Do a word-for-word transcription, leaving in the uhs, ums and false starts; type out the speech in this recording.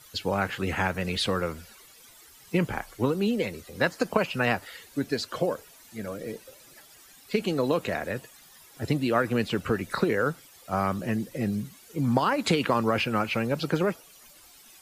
this will actually have any sort of impact. Will it mean anything? That's the question I have with this court. You know, it, taking a look at it, I think the arguments are pretty clear. Um, and, and my take on Russia not showing up is because Russia